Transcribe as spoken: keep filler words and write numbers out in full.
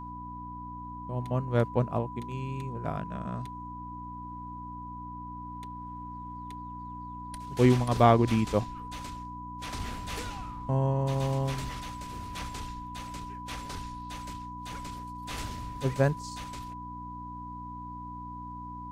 Common weapon alchemy, wala na. Ito yung mga bago dito. Um, events.